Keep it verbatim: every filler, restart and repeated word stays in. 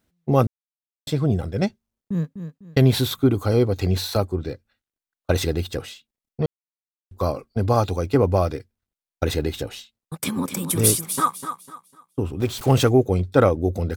まあ、シンフォニーなんでね。うんうんうん。テニススクール通えばテニスサークルで彼氏ができちゃうし。ね。とか、ね、バーとか行けばバーで彼氏ができちゃうし。モテモテ女子だ。そうそう。で、既婚者合コン行ったら合コンで